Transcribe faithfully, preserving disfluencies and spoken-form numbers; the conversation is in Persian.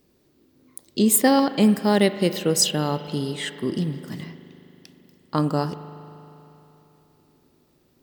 عیسی انکار پطرس را پیشگویی می‌کند. آنگاه